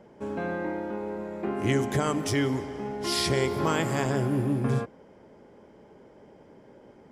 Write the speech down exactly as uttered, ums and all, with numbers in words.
You've come to shake my hand.